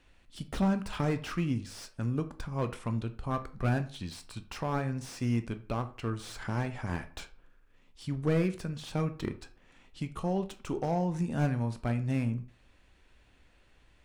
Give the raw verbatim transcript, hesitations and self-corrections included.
He climbed high trees and looked out from the top branches to try and see the doctor's high hat. He waved and shouted. He called to all the animals by name.